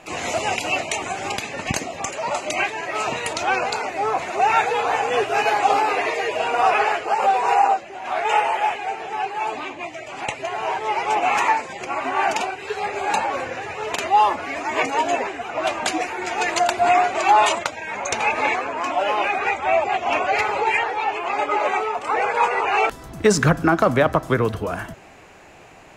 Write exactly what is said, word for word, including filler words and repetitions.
इस घटना का व्यापक विरोध हुआ है।